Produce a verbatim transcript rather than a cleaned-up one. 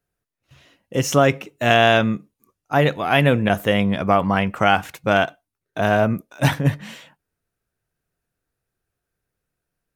It's like um, I I know nothing about Minecraft, but um,